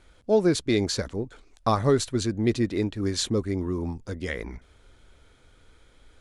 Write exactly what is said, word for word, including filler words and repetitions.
All this being settled, our host was admitted into his smoking room again.